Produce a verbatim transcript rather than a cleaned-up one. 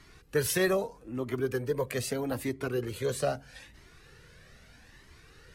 Tercero, lo que pretendemos que sea una fiesta religiosa